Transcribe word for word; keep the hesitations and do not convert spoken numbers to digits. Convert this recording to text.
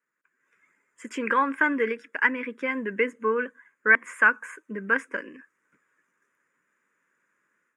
C'est une grande fan de l'équipe américaine de baseball Red Sox de Boston.